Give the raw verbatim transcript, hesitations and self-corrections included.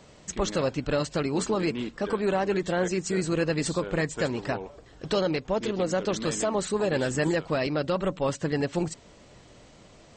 Ispoštovati preostali uslovi kako bi uradili tranziciju iz ureda visokog predstavnika. To nam je potrebno zato što samo suverena zemlja koja ima dobro postavljene funkcije